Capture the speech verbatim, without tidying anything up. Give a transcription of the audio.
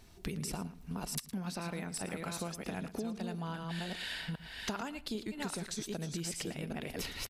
pinsa, oma sarjansa, joka suosittelen kuuntelemaan. Tai ainakin ykkösjaksosta ne disclaimerit.